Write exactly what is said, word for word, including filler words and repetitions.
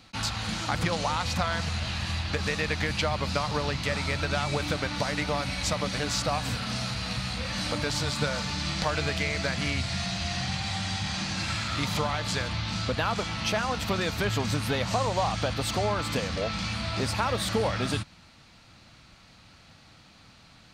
I feel last time that they did a good job of not really getting into that with him and biting on some of his stuff. But this is the part of the game that he he thrives in. But now the challenge for the officials as they huddle up at the scorer's table is how to score it. Is it